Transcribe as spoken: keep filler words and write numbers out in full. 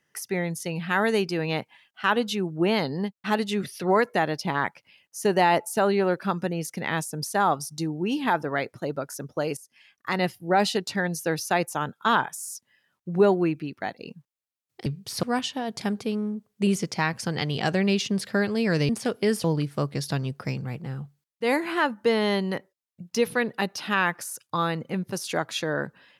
experiencing? How are they doing it? How did you win? How did you thwart that attack so that cellular companies can ask themselves, do we have the right playbooks in place? And if Russia turns their sights on us, will we be ready? So Russia attempting these attacks on any other nations currently, or are they so is solely focused on Ukraine right now? There have been different attacks on infrastructure